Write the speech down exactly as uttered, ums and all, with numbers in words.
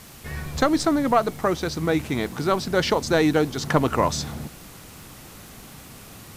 Tell me something about the process of making it, because obviously there are shots there you don't just come across.